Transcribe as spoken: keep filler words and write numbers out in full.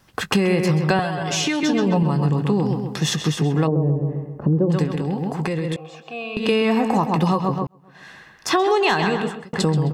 그렇게 잠깐 쉬어주는 것만으로도 불쑥불쑥 올라오는 감정들도 고개를 좀 숙이게 할 것 같기도 하고 창문이 아니어도 좋겠죠. 뭐